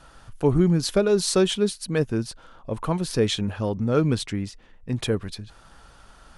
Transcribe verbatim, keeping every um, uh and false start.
for whom his fellow socialists' methods of conversation held no mysteries interpreted.